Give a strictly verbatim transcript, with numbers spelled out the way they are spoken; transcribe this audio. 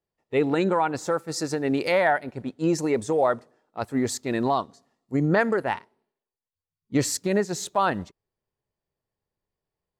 They linger on the surfaces and in the air and can be easily absorbed uh, through your skin and lungs. Remember that. Your skin is a sponge.